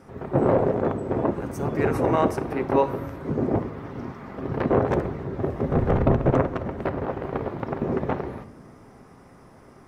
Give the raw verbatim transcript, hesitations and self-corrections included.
That's our beautiful mountain, people.